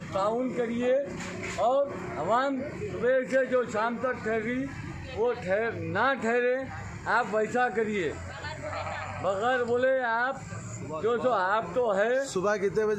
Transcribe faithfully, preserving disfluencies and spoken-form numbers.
ताउन करिए और हवान सुबह से जो शाम तक ठहरी वो ठहर ना ठहरे, आप वैसा करिए। बगैर बोले आप जो जो आप तो है सुबह कितने बजे